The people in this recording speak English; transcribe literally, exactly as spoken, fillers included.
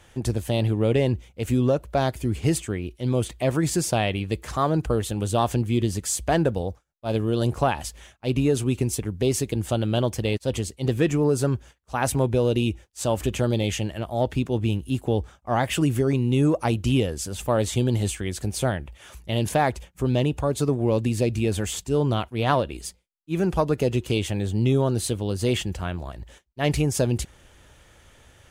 And to the fan who wrote in, if you look back through history, in most every society, the common person was often viewed as expendable by the ruling class. Ideas we consider basic and fundamental today, such as individualism, class mobility, self-determination, and all people being equal, are actually very new ideas as far as human history is concerned. And in fact, for many parts of the world, these ideas are still not realities. Even public education is new on the civilization timeline. nineteen seventeen